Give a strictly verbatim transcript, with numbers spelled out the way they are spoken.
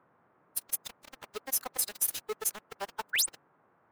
Im Ergebnis kommt das Statistikbild des Wettbewerbs ab.